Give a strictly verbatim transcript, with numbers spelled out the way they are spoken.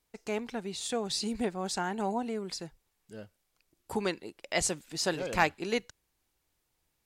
så gambler vi så at sige med vores egen overlevelse. Ja. Kunne man, altså så ja, ja. Karik- lidt